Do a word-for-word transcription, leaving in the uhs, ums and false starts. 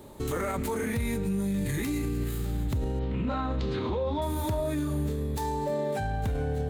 Прапор рідний грів над головою.